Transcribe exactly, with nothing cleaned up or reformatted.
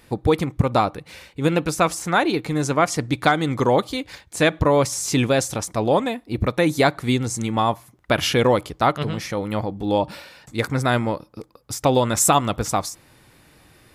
потім продати. І він написав сценарій, який називався Becoming Rocky. Це про Сільвестра Сталлоне і про те, як він знімав перший Рокі, так? Тому uh-huh. що у нього було, як ми знаємо, Сталлоне сам написав